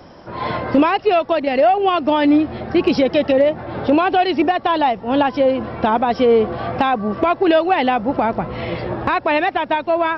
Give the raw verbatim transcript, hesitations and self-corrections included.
tòmátì oko dẹ̀rẹ̀ ó wọ́n gan ni tí kì í ṣe kékeré ṣùgbọ́n torí sí better life òun la ṣe tà bá ṣe tààbù pọ́kúlẹ̀ owó ẹ̀ la bù pàápàá apẹ̀rẹ̀ mẹ́ta ta kó wá